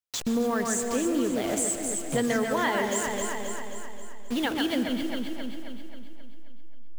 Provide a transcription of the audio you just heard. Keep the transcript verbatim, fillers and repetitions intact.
more stimulus than there was, you know, even